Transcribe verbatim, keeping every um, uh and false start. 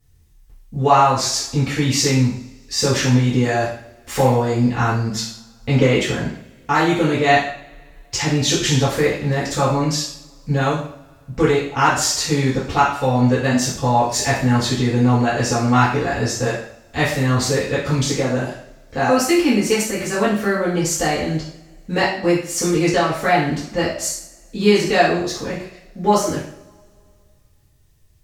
whilst increasing social media following and engagement. Are you going to get ten instructions off it in the next twelve months? No. But it adds to the platform that then supports everything else we do, the non-letters on the market letters, that everything else that, that comes together. That I was thinking this yesterday because I went for a run yesterday and met with somebody who's now a friend that years ago was quick, wasn't a